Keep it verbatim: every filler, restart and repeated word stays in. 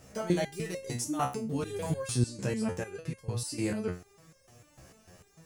I mean, I get it. It's not the wooded horses and things like that that people see in other